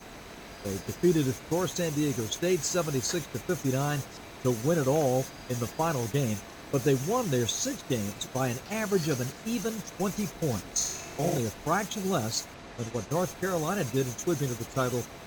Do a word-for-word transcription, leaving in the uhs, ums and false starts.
They defeated, of course, San Diego State seventy-six to fifty-nine to win it all in the final game. But they won their six games by an average of an even twenty points, only a fraction less than what North Carolina did in sweeping to the title